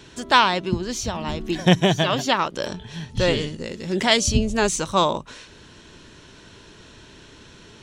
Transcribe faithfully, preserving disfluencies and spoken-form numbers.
是大来宾，我是小来宾，小小的，对对对，很开心那时候。